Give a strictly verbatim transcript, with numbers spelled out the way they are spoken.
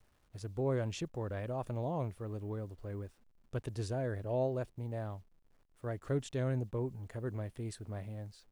As a boy on shipboard I had often longed for a little whale to play with, but the desire had all left me now, for I crouched down in the boat and covered my face with my hands.